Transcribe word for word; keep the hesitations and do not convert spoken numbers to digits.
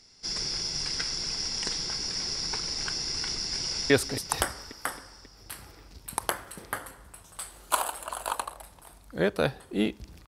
Резкость. Это и